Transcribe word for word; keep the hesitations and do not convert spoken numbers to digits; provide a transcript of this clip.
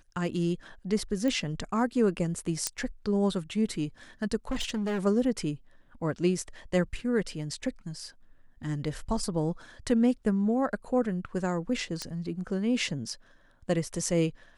that is, a disposition to argue against these strict laws of duty and to question their validity, or at least their purity and strictness, and, if possible, to make them more accordant with our wishes and inclinations, that is to say,